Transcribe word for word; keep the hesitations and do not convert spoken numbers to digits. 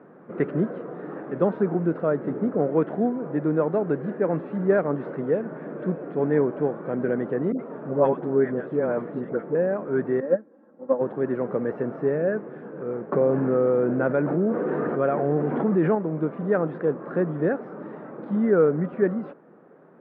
technique. Et dans ce groupe de travail technique, on retrouve des donneurs d'ordre de différentes filières industrielles, toutes tournées autour quand même de la mécanique. On va retrouver bien sûr Philippe Leclerc, E D F, on va retrouver des gens comme S N C F, euh, comme euh, Naval Group. Voilà, on retrouve des gens donc de filières industrielles très diverses qui euh, mutualisent